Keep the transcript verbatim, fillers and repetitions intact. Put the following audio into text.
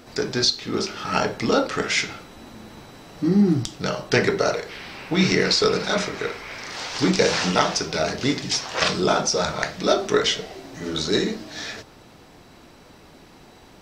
that this cures high blood pressure. Mm. Now, think about it. We here in Southern Africa, we got lots of diabetes and lots of high blood pressure, you see?